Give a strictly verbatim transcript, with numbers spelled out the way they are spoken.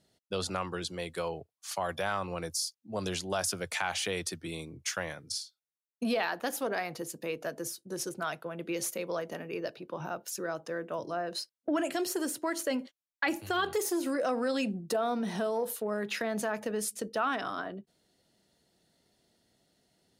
those numbers may go far down when it's when there's less of a cachet to being trans. Yeah, that's what I anticipate, that this this is not going to be a stable identity that people have throughout their adult lives. When it comes to the sports thing, I mm-hmm. thought this is re- a really dumb hill for trans activists to die on.